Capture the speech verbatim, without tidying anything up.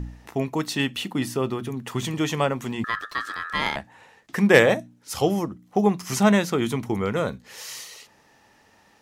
봄꽃이 피고 있어도 좀 조심조심하는 분위기. 근데 서울 혹은 부산에서 요즘 보면은